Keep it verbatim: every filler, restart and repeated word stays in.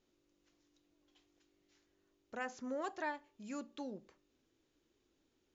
просмотра ютуб